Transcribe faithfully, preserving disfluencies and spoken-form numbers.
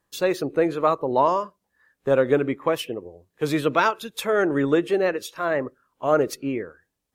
say some things about the law that are going to be questionable. Because he's about to turn religion at its time on its ear.